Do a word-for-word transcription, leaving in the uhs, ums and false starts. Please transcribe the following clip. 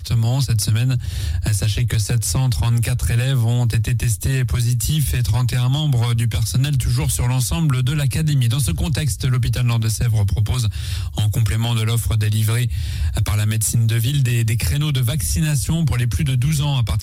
Cette semaine, sachez que sept cent trente-quatre élèves ont été testés positifs et trente et un membres du personnel toujours sur l'ensemble de l'académie. Dans ce contexte, l'hôpital Nord-de-Sèvres propose, en complément de l'offre délivrée par la médecine de ville, des, des créneaux de vaccination pour les plus de douze ans à partir